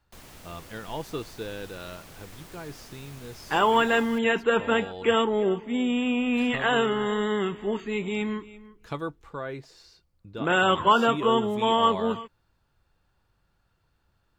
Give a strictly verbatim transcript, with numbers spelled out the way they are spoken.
Um, Aaron also said, uh, have you guys seen this? أَوَلَمْ يَتَفَكَّرُوا فِي أَنفُسِهِمْ cover price. ما خلق الله